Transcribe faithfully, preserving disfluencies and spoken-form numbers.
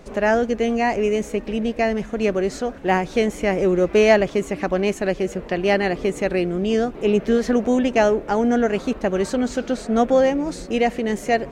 Mostrado que tenga evidencia clínica de mejoría, por eso las agencias europeas, la agencia japonesa, la agencia australiana, la agencia Reino Unido, el Instituto de Salud Pública aún no lo registra, por eso nosotros no podemos ir a financiar